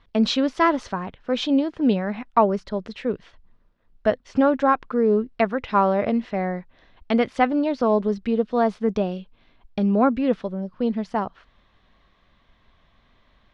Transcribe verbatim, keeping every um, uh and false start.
and she was satisfied, for she knew the mirror always told the truth. But Snowdrop grew ever taller and fairer, and at seven years old was beautiful as the day, and more beautiful than the Queen herself.